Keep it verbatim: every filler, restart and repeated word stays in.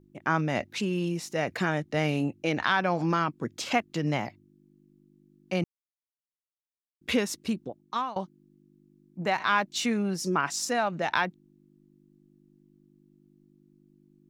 I'm at peace, that kind of thing. And I don't mind protecting that and piss people off that I choose myself, that I